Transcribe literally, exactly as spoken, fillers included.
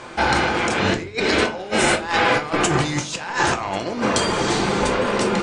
Big old fat contribution.